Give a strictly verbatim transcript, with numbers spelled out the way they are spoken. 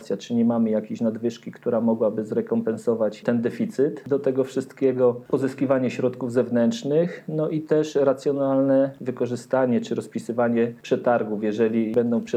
czy nie mamy jakiejś nadwyżki, która mogłaby zrekompensować ten deficyt. Do tego wszystkiego pozyskiwanie środków zewnętrznych, no i też racjonalne wykorzystanie czy rozpisywanie przetargów. Jeżeli będą